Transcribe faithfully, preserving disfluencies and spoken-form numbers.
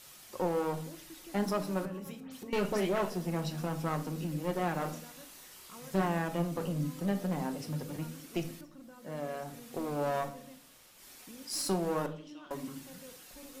Och en sak som är väldigt viktig att säga också till kanske framförallt de yngre, det är att världen på interneten är liksom inte på riktigt. Eh, och så